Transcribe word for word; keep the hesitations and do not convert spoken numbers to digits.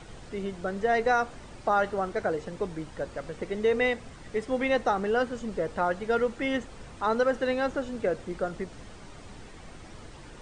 तो हिट बन जाएगा पार्ट वन का कलेक्शन को बीट करके। अपने सेकेंड डे में इस मूवी ने तमिलनाडु सेशन किया थर्टी का रुपीज़, आंध्र प्रदेश तेलंगाना सेशन किया थ्री